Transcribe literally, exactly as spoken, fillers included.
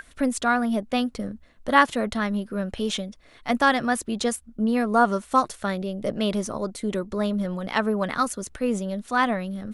Prince Darling had thanked him, but after a time he grew impatient, and thought it must be just mere love of fault-finding that made his old tutor blame him when everyone else was praising and flattering him.